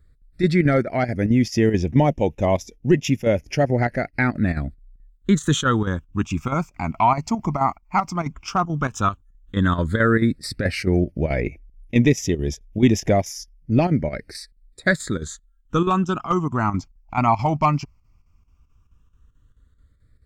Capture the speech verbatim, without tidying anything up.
Did you know that I have a new series of my podcast, Richie Firth Travel Hacker, out now? It's the show where Richie Firth and I talk about how to make travel better in our very special way. In this series, we discuss Lime bikes, Teslas, the London Overground, and a whole bunch of